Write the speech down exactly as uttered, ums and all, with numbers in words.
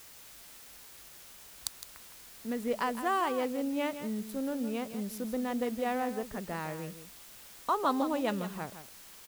Meze aza yeze nia nsu no nia nsu benada biara ze kagare. Oma mo ho ya mahar.